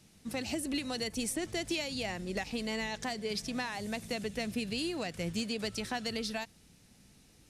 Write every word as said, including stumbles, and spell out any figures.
في الحزب لمدة ستة أيام إلى حين انعقاد اجتماع المكتب التنفيذي وتهديد باتخاذ الإجراءات